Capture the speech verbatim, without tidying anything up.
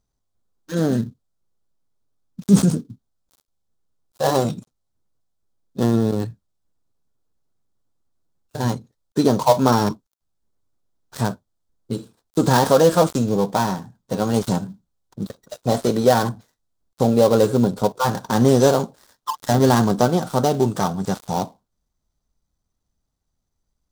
อืมใช่เออใช่คืออย่างคล็อปมาครับสุดท้ายเขาได้เข้าชิงยูโรป้าแต่ก็ไม่ได้แชมป์แพ้เซบีย่านะทรงเดียวกันเลยคือเหมือนเขาปั้นอะอันนี้ก็ต้องใช้เวลาเหมือนตอนเนี้ยเขาได้บุญเก่ามาจากคล็อป